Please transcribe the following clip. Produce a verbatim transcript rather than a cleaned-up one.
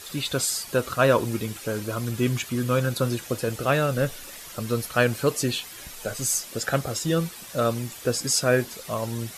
nicht, dass der Dreier unbedingt fällt. Wir haben in dem Spiel neunundzwanzig Prozent Dreier, ne? Haben sonst dreiundvierzig. Das ist, das kann passieren. Ähm, das ist halt ähm,